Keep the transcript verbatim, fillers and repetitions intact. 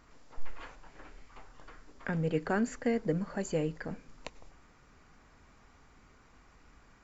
американская домохозяйка